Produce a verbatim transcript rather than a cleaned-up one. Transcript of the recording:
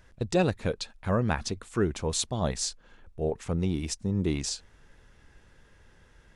a delicate aromatic fruit or spice brought from the East Indies.